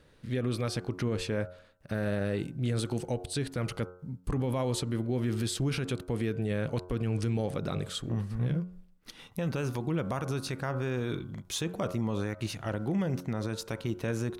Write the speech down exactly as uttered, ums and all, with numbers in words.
Wielu z nas, jak uczyło się e, języków obcych, to na przykład próbowało sobie w głowie wysłyszeć odpowiednie, odpowiednią wymowę danych słów. Mhm. Nie? Nie, no to jest w ogóle bardzo ciekawy przykład i może jakiś argument na rzecz takiej tezy,